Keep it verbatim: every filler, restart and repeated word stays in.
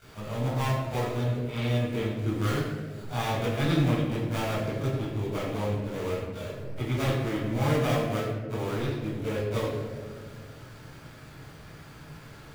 uh, Omaha, Portland, and Vancouver. Uh, but I didn't want to get that up the quickly tool by going to the website. If you'd like to read more about what